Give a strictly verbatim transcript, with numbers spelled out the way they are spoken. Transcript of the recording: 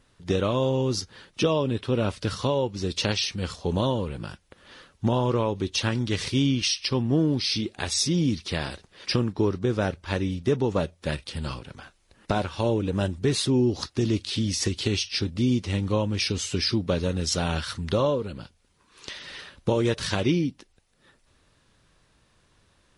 دراز جان تو رفته خواب ز چشم خمار من. ما را به چنگ خیش چو موشی اسیر کرد، چون گربه ور پریده بود در کنار من. بر حال من بسوخت دل کیسه کش چو دید، هنگام شستشو بدن زخمدار من. باید خرید